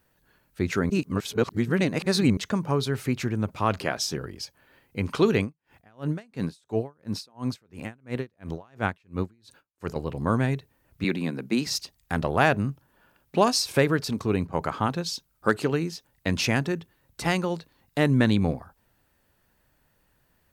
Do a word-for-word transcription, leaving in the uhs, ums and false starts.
featuring each composer featured in the podcast series, including Alan Menken's score and songs for the animated and live-action movies for The Little Mermaid, Beauty and the Beast, and Aladdin, plus favorites including Pocahontas, Hercules, Enchanted, Tangled, and many more.